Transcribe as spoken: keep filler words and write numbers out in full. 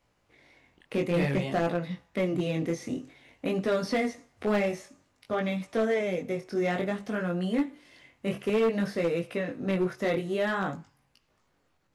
que tienes Qué que bien. estar pendiente, sí. Entonces, pues, con esto de, de estudiar gastronomía, es que, no sé, es que me gustaría